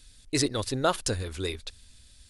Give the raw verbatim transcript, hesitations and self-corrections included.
Is it not enough to have lived?